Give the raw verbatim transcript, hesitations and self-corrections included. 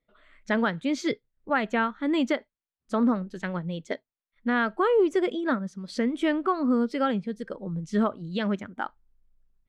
掌管军事、外交和内政，总统就掌管内政。那关于这个伊朗的什么神权共和、最高领袖这个，我们之后一样会讲到。